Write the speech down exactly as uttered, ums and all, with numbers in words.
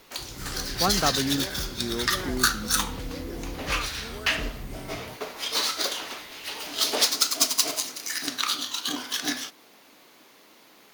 one W zero two D D.